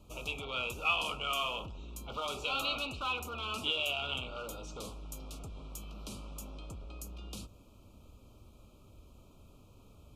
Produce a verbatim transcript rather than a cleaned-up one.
I think it was. Oh no, I probably said. Don't even try to pronounce. Yeah, I'm not even. Alright, let's go.